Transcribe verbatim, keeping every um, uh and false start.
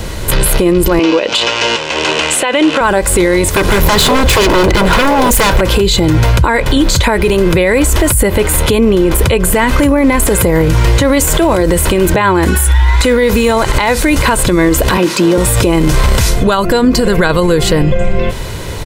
Skins language. Seven product series for professional treatment and home use application are each targeting very specific skin needs exactly where necessary to restore the skin's balance, to reveal every customer's ideal skin. Welcome to the revolution.